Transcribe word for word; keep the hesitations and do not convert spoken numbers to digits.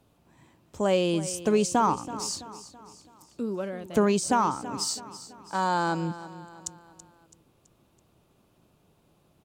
plays three songs. Ooh, what are they? Three songs. Um,